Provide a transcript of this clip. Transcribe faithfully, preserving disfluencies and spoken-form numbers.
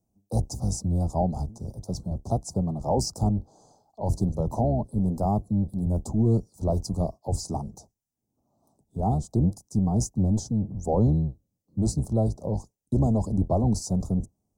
etwas mehr Raum hatte, etwas mehr Platz, wenn man raus kann, auf den Balkon, in den Garten, in die Natur, vielleicht sogar aufs Land. Ja, stimmt, die meisten Menschen wollen, müssen vielleicht auch immer noch in die Ballungszentren